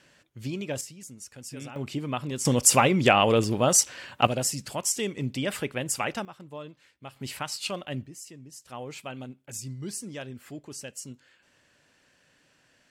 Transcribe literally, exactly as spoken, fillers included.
weniger Seasons, könntest du ja sagen, okay, wir machen jetzt nur noch zwei im Jahr oder sowas, aber dass sie trotzdem in der Frequenz weitermachen wollen, macht mich fast schon ein bisschen misstrauisch, weil man, also sie müssen ja den Fokus setzen